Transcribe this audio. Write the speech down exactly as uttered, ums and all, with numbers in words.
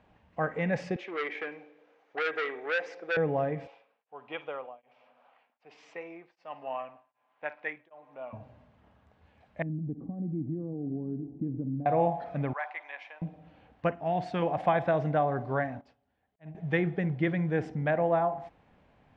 are in a situation where they risk their life or give their life to save someone that they don't know. And the Carnegie Hero Award gives a medal and the recognition, but also a five thousand dollars grant. And they've been giving this medal out